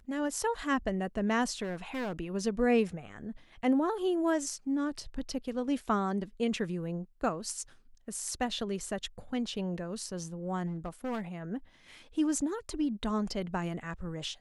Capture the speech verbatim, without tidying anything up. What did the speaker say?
Now it so happened that the master of Harrowby was a brave man, and while he was not particularly fond of interviewing ghosts, especially such quenching ghosts as the one before him, he was not to be daunted by an apparition.